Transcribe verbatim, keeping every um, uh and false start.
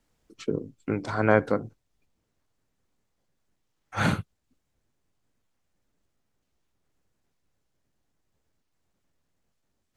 في, في امتحانات ولا؟